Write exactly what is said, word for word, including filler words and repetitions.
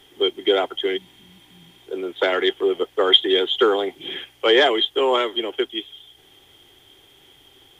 but a good opportunity. And then Saturday for the varsity as Sterling. But yeah, we still have, you know, fifty,